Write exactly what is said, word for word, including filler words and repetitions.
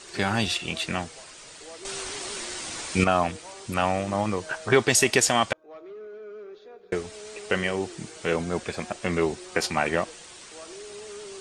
Ai, gente, não. Não, não, não, não. Porque eu pensei que ia ser uma. Pra mim, é o, é o meu, person... é o meu personagem, ó.